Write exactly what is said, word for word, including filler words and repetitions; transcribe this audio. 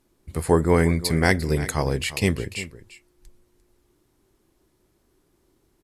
before going to Magdalene College, Cambridge.